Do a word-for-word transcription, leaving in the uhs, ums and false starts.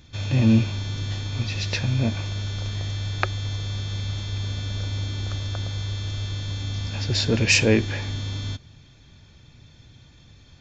And I'll just turn that as a sort of shape.